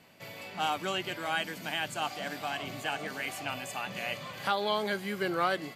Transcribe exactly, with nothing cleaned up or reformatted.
Uh, really good riders. My hat's off to everybody who's out here racing on this hot day. How long have you been riding?